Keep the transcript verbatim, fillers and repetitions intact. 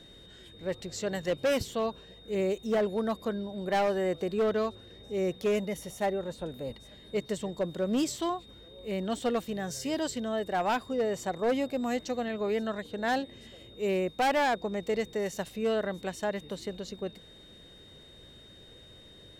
restricciones de peso eh, y algunos con un grado de deterioro eh, que es necesario resolver. Este es un compromiso eh, no solo financiero, sino de trabajo y de desarrollo que hemos hecho con el gobierno regional eh, para acometer este desafío de reemplazar estos ciento cincuenta.